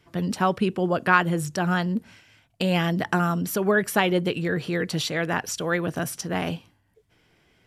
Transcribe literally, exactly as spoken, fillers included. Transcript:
and tell people what God has done. And um, so we're excited that you're here to share that story with us today.